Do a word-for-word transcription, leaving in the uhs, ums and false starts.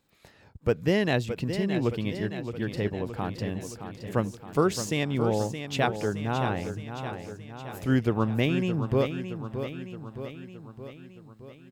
But then, as you but continue then, looking at your, looking your table of contents, contents from First Samuel, Samuel chapter nine, chapter nine through the remaining book,